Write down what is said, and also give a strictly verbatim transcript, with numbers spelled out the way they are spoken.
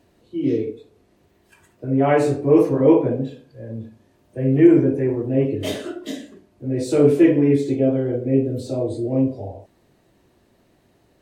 he ate. Then the eyes of both were opened, and they knew that they were naked. And they sewed fig leaves together and made themselves loincloths.